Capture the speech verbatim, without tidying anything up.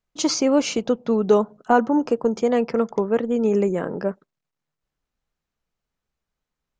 Successivo è uscito "Tudo", album che contiene anche una cover di Neil Young.